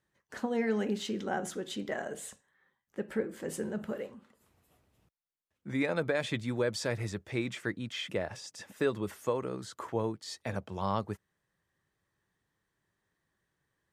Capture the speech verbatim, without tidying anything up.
Clearly, she loves what she does. The proof is in the pudding. The Unabashed You website has a page for each guest, filled with photos, quotes, and a blog with